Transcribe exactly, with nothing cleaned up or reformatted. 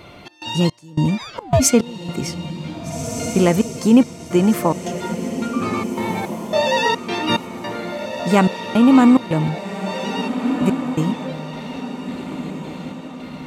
Για εκείνη τη σελήνη της, δηλαδή εκείνη που δίνει φως. Για μένα είναι η μανούλα μου, δηλαδή